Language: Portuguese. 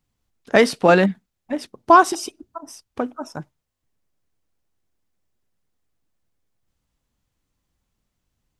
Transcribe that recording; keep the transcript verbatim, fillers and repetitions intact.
É spoiler. É spo- Passe sim, passe. Pode passar.